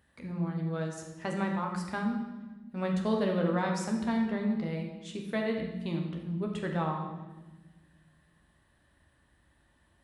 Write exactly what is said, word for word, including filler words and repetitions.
in the morning was, "Has my box come?" And when told that it would arrive sometime during the day, she fretted and fumed and whipped her doll.